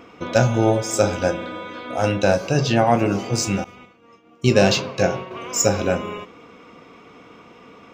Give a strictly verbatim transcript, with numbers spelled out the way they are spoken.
ته سهلا وأنت تجعل الحزن إذا شئت سهلا.